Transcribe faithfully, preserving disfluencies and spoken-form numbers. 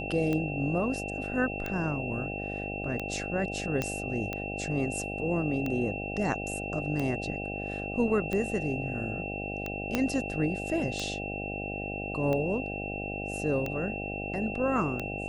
gained most of her power by treacherously transforming the adepts of magic who were visiting her into three fish, gold, silver, and bronze,